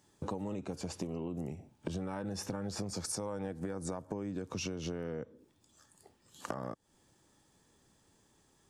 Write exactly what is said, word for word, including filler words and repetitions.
Komunikácia s tými ľuďmi. Že na jednej strane som sa chcela nejak viac zapojiť, akože, že... A